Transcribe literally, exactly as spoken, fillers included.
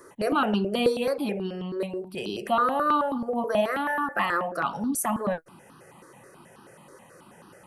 Nếu mà mình đi á, thì mình chỉ có mua vé vào cổng xong rồi